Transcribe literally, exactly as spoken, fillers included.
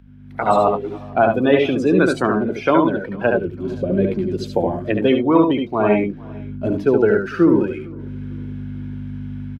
Uh, uh, the nations in this tournament have shown their competitiveness by making it this far, and they will be playing until they're truly